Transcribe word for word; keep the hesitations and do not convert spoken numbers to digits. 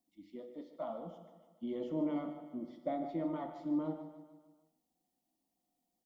diecisiete estados, y es una instancia máxima